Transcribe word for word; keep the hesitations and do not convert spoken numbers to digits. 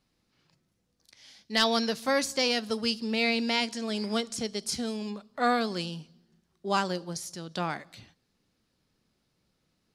Now on the first day of the week, Mary Magdalene went to the tomb early while it was still dark.